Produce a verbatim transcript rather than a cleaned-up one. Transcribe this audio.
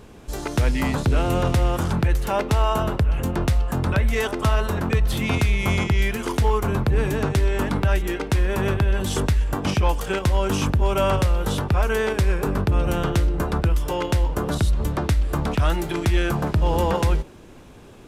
ولی زخم تبر نه یه قلب تیر خورده، نه یه قسم شاخه هاش پر از پر پرنده هاست، کندوی پای